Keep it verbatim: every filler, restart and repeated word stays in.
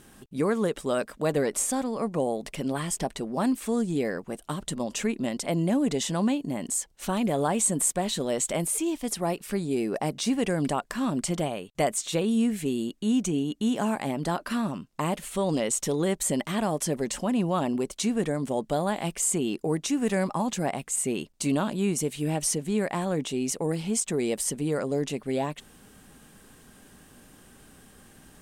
Your lip look, whether it's subtle or bold, can last up to one full year with optimal treatment and no additional maintenance. Find a licensed specialist and see if it's right for you at Juvederm dot com today. That's J U V E D E R M dot com. Add fullness to lips in adults over twenty-one with Juvederm Volbella X C or Juvederm Ultra X C. Do not use if you have severe allergies or a history of severe allergic reactions.